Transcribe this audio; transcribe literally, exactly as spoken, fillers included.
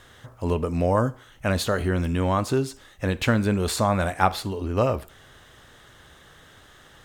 a little bit more, and I start hearing the nuances, and it turns into a song that I absolutely love.